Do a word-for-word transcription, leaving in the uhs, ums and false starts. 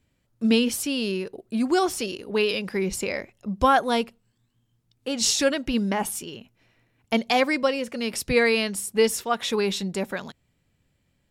may see, you will see weight increase here, but like it shouldn't be messy. And everybody is going to experience this fluctuation differently.